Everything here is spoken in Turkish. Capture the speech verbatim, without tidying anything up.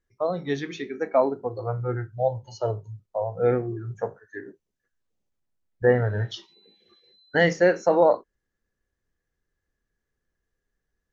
falan. Gece bir şekilde kaldık orada. Ben böyle monta sarıldım falan. Öyle uyudum, çok kötüydü. Değmedim hiç. Neyse sabah